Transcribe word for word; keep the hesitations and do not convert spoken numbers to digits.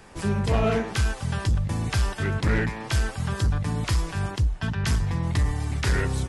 Play with me. It's